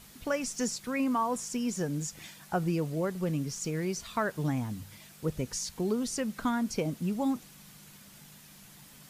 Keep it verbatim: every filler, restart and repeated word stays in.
place to stream all seasons of the award-winning series Heartland. With exclusive content you won't